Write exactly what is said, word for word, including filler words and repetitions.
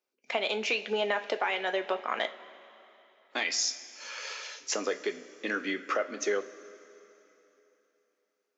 kind of intrigued me enough to buy another book on it. Nice. Sounds like good interview prep material.